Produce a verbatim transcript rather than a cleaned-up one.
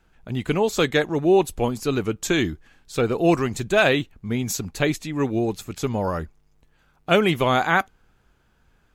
And you can also get rewards points delivered too, so that ordering today means some tasty rewards for tomorrow. Only via app.